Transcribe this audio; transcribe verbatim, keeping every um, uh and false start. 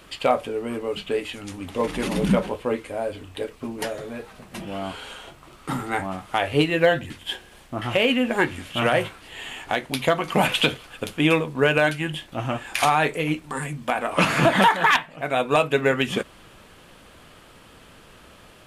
Stopped at a railroad station. We broke in with a couple of freight cars and got food out of it. Wow. And I, wow. I hated onions. Uh-huh. Hated onions, uh-huh. right? I, we come across a, a field of red onions. Uh-huh. I ate my butt off. And I've loved them ever since.